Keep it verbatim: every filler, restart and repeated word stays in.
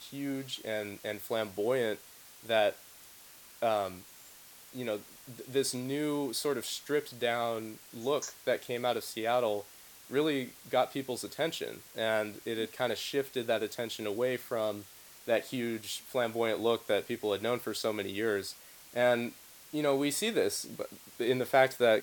huge and, and flamboyant that, um, you know, th- this new sort of stripped down look that came out of Seattle really got people's attention, and it had kind of shifted that attention away from that huge flamboyant look that people had known for so many years. And, you know, we see this in the fact that